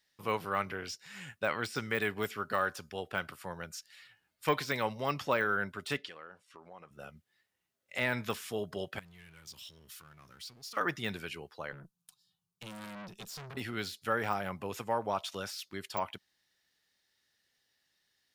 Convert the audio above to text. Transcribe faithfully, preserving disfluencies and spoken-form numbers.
of over-unders that were submitted with regard to bullpen performance, focusing on one player in particular for one of them, and the full bullpen unit as a whole for another. So we'll start with the individual player. And it's somebody who is very high on both of our watch lists. We've talked